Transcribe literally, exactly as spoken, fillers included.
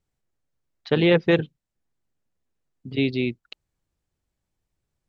चलिए फिर। जी जी।